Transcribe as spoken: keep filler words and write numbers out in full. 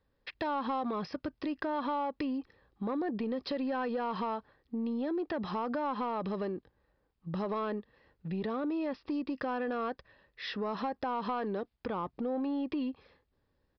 ताः मासपत्रिकाः अपि मम दिनचर्यायाः नियमितभागाः अभवन्। भवान् विरामे अस्ति इति कारणात् श्वः ताः न प्राप्नोमि इति